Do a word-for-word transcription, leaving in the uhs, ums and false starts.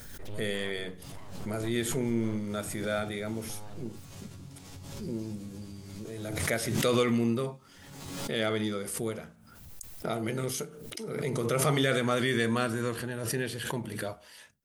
Eh, Madrid es una ciudad, digamos, en la que casi todo el mundo eh, ha venido de fuera. Al menos encontrar familias de Madrid de más de dos generaciones es complicado.